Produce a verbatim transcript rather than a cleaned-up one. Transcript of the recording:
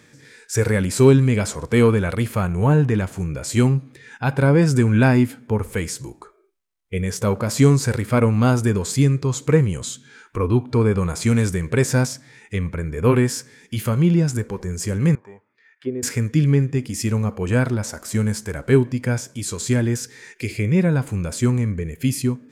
Se realizó el megasorteo de la rifa anual de la Fundación a través de un live por Facebook. En esta ocasión se rifaron más de doscientos premios, producto de donaciones de empresas, emprendedores y familias de Potencialmente, quienes gentilmente quisieron apoyar las acciones terapéuticas y sociales que genera la Fundación en beneficio